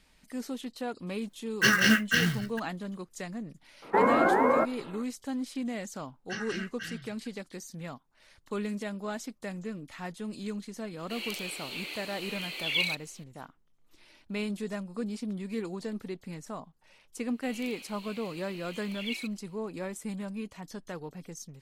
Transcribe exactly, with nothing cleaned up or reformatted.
그 소슈척 메이주 메인주 공공안전국장은 이날 총격이 루이스턴 시내에서 오후 일곱 시경 시작됐으며 볼링장과 식당 등 다중 이용시설 여러 곳에서 잇따라 일어났다고 말했습니다. 메인주 당국은 이십육일 오전 브리핑에서 지금까지 적어도 열여덟 명이 숨지고 열세 명이 다쳤다고 밝혔습니다.